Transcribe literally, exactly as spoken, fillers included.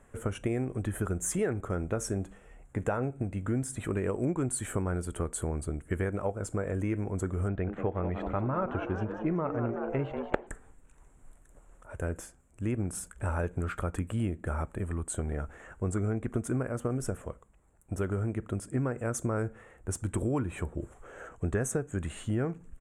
verstehen und differenzieren können, das sind Gedanken, die günstig oder eher ungünstig für meine Situation sind. Wir werden auch erstmal erleben, unser Gehirn denkt vorrangig dramatisch. Wir sind immer eine echt, hat als lebenserhaltende Strategie gehabt, evolutionär. Unser Gehirn gibt uns immer erstmal Misserfolg. Unser Gehirn gibt uns immer erstmal das Bedrohliche hoch. Und deshalb würde ich hier